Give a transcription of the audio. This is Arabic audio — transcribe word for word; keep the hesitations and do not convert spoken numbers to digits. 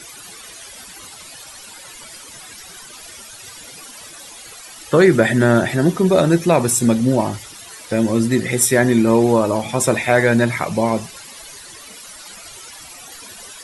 طيب احنا احنا ممكن بقى نطلع بس مجموعة، فاهم قصدي؟ بحيث يعني اللي هو لو حصل حاجة نلحق بعض.